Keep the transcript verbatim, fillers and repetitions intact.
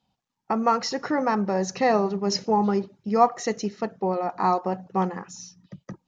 Amongst the crew members killed was former York City footballer Albert Bonas.